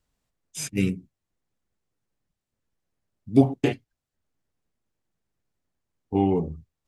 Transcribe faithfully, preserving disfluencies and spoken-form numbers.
Sim. Buquê. Boa.